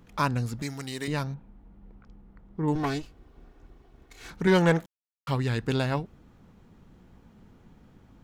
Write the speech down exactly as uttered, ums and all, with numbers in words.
อ่านหนังสือพิมพ์วันนี้หรือยังรู้ไหมเรื่องนั้นข่าวใหญ่ไปแล้ว